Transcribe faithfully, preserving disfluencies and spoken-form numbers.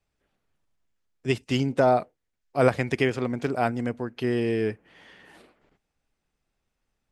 distinta a la gente que ve solamente el anime porque